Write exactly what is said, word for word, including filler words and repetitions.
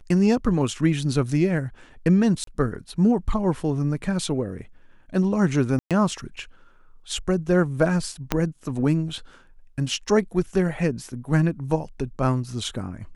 In the uppermost regions of the air, immense birds, more powerful than the cassowary, and larger than the ostrich, spread their vast breadth of wings, and strike with their heads the granite vault that bounds the sky.